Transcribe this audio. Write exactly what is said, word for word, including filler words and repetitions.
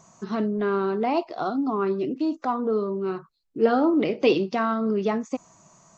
hình uh, led ở ngoài những cái con đường uh, lớn để tiện cho người dân xem.